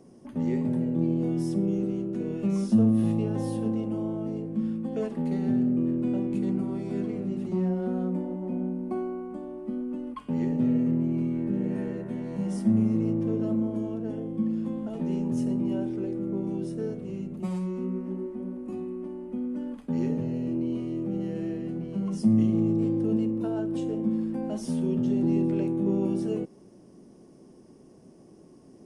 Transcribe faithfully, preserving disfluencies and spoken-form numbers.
Vieni Spirito e soffia su di noi, perché anche noi riviviamo. Vieni, vieni Spirito d'amore, ad insegnar le cose di Dio. Vieni, vieni Spirito di pace, a suggerir le cose